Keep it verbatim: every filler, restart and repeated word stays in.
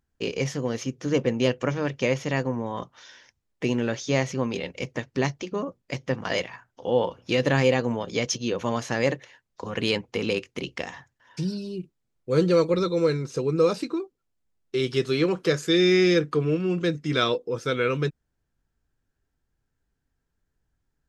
eh, eso, como decís tú, dependía del profe porque a veces era como tecnología así como, miren, esto es plástico, esto es madera. Oh, y otras era como, ya chiquillos, vamos a ver corriente eléctrica. Sí, bueno, yo me acuerdo como en segundo básico, eh, que tuvimos que hacer como un, un ventilador, o sea, no era un